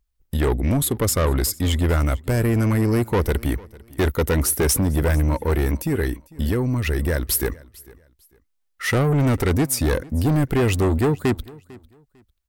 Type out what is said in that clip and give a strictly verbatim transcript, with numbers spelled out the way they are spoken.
jog mūsų pasaulis išgyvena pereinamąjį laikotarpį ir kad ankstesni gyvenimo orientyrai jau mažai gelbsti. Šaulino tradicija gimė prieš daugiau kaip